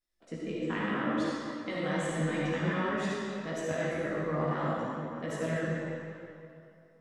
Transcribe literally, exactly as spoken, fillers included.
to take time hours and less in nighttime hours. That's better for your overall health. That's better